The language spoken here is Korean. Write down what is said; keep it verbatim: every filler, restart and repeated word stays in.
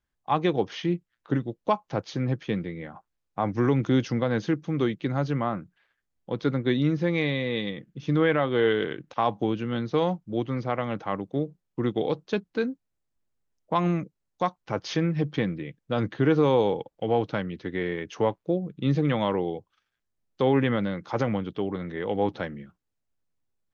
악역 없이 그리고 꽉 닫힌 해피엔딩이야. 아, 물론 그 중간에 슬픔도 있긴 하지만 어쨌든 그 인생의 희노애락을 다 보여주면서 모든 사랑을 다루고 그리고 어쨌든 꽉, 꽉 닫힌 해피엔딩. 난 그래서 어바웃 타임이 되게 좋았고 인생 영화로 떠올리면은 가장 먼저 떠오르는 게 어바웃 타임이야.